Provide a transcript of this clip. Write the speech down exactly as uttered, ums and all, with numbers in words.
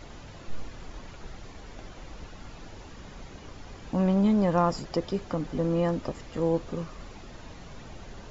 У меня ни разу таких комплиментов теплых.